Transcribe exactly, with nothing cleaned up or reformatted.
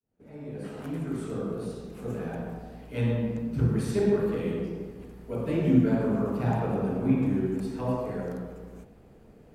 Pay us either service for that, and to reciprocate what they do better per capita than we do is healthcare.